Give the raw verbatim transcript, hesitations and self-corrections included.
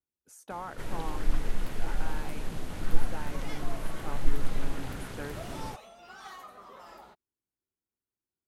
start from I was diagnosed twelve years ago when I was thirty.